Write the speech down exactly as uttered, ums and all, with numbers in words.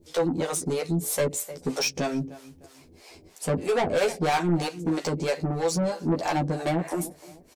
ihres Lebens selbst zu bestimmen. Seit über elf Jahren lebt sie mit der Diagnose mit einer bemerkenswerten